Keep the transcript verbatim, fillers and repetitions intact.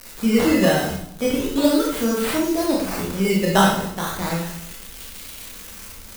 其实这个这个因此分灯的体，就是个道理大家。